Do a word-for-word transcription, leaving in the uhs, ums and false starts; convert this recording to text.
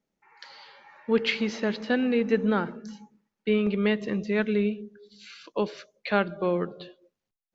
Which he certainly did not, being made entirely of cardboard.